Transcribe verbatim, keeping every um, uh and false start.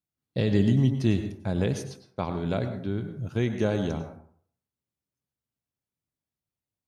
Elle est limitée à l'est par le lac de Réghaïa.